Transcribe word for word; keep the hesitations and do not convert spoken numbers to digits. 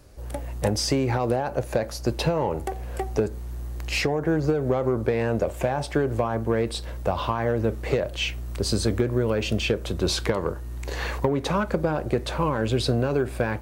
and see how that affects the tone. The shorter the rubber band, the faster it vibrates, the higher the pitch. This is a good relationship to discover. When we talk about guitars, there's another factor